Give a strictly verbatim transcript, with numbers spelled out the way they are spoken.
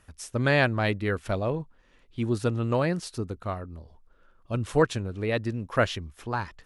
That's the man, my dear fellow. He was an annoyance to the cardinal. Unfortunately, I didn't crush him flat.